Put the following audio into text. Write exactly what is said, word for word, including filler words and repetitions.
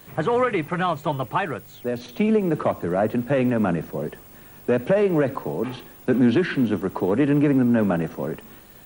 has already pronounced on the pirates. They're stealing the copyright and paying no money for it. They're playing records that musicians have recorded and giving them no money for it.